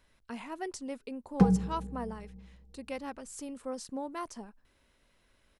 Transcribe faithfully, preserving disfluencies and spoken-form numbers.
I haven't lived in courts half my life to get up a scene for a small matter.